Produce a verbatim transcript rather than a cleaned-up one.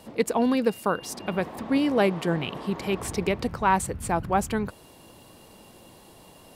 It's only the first of a three-leg journey he takes to get to class at Southwestern